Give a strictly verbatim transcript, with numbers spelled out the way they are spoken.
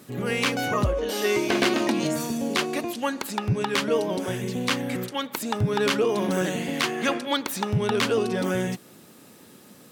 Going for the ladies. Get one thing with a blow on mind. Get one thing with a blow on mind. Get one thing with a blow your mind.